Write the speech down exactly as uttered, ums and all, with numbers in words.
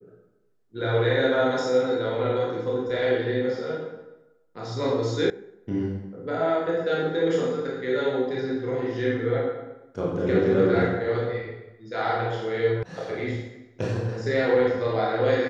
لو لقينا بقى مثلا، لو انا الوقت الفاضي بتاعي بالليل مثلا، خاصة في الصيف، بقى بتلا- بتلم شنطتك كده وتنزل تروح الجيم بقى. طب ده جامد الكابتن قوي ده. بتاعك بيقعد ي- يزعق لك شوية وما تجيش، بس هي هوايتي طبعا، هواية